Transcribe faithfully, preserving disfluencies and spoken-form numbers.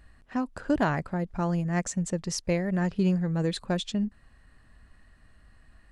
"How could I?" cried Polly in accents of despair, not heeding her mother's question.